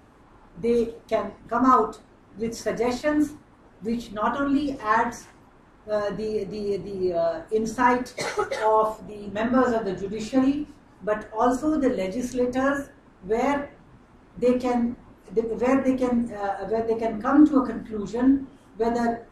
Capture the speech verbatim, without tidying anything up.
they can come out with suggestions which not only adds uh, the, the, the uh, insight of the members of the judiciary, but also the legislators, where they can, where they can, uh, where they can come to a conclusion whether